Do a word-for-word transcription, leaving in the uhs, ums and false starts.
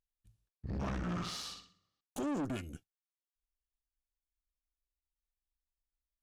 minus golden.